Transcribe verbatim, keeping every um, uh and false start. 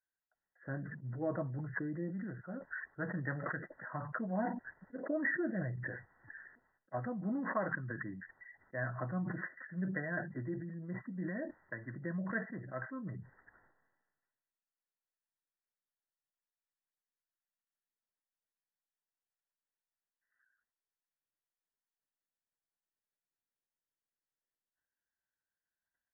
Sen bu adam bunu söyleyebiliyorsa zaten demokratik bir hakkı var ve konuşuyor demektir. Adam bunun farkında değil. Yani adam bu fikrini beyan edebilmesi bile bence bir demokrasi. Haksız mıyım?